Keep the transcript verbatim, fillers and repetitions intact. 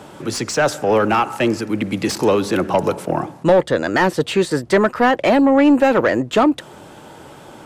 was successful are not things that would be disclosed in a public forum. Moulton, a Massachusetts Democrat and Marine veteran, jumped